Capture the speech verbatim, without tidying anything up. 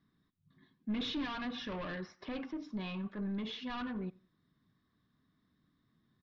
Michiana Shores takes its name from the Michiana region.